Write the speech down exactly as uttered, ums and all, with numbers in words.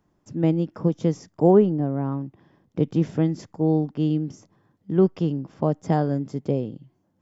many coaches going around the different school games looking for talent today